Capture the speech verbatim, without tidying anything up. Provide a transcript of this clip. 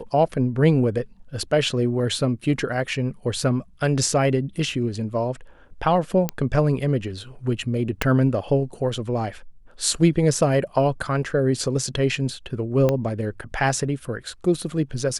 often bring with it, especially where some future action or some undecided issue is involved, powerful, compelling images which may determine the whole course of life, sweeping aside all contrary solicitations to the will by their capacity for exclusively possessing